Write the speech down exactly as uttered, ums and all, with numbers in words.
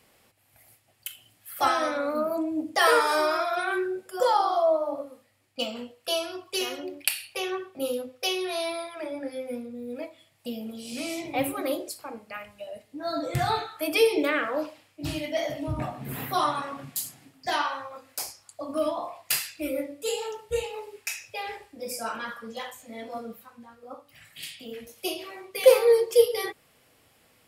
Fandango. Everyone hates Fandango. No, they don't. They do now. We need a bit of more Fandango. This is like Michael Jackson here, more than Fandango.